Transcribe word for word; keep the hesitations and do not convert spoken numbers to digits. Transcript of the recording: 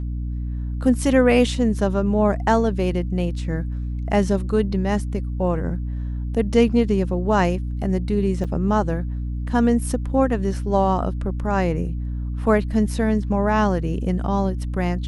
Considerations of a more elevated nature, as of good domestic order, the dignity of a wife, and the duties of a mother, come in support of this law of propriety, for it concerns morality in all its branches.